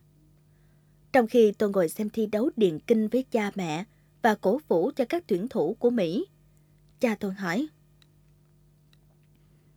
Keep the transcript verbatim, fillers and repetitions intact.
Trong khi tôi ngồi xem thi đấu điền kinh với cha mẹ và cổ vũ cho các tuyển thủ của Mỹ, cha tôi hỏi: